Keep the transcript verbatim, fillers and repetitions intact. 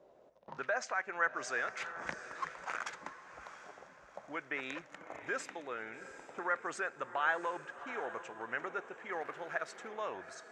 The best I can represent would be this balloon to represent the bilobed p orbital. Remember that the p orbital has two lobes.